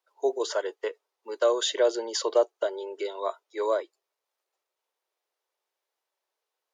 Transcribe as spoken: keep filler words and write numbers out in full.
保護されて無駄を知らずに育った人間は弱い。